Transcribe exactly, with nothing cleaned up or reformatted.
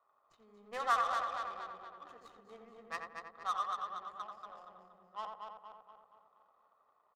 Je suis néo-marxiste, je suis musulmane. On a une connaissance en